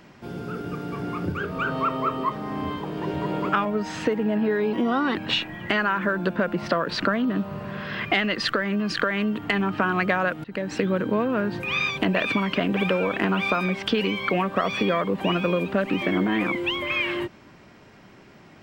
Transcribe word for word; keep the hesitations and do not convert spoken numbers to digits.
I was sitting in here eating lunch, and I heard the puppy start screaming. And it screamed and screamed, and I finally got up to go see what it was. And that's when I came to the door, and I saw Miss Kitty going across the yard with one of the little puppies in her mouth.